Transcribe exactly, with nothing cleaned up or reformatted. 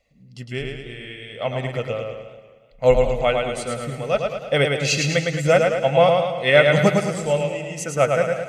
gibi e, Amerika'da Avrupa'da faaliyet gösteren firmalar. Evet, pişirmek güzel ama eğer domatesin soğanın iyi değilse zaten